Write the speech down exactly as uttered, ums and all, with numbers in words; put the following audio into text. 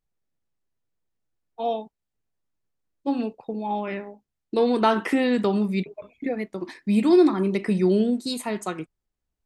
어, 너무 고마워요. 너무, 난 그 너무 위로가 필요했던, 위로는 아닌데 그 용기 살짝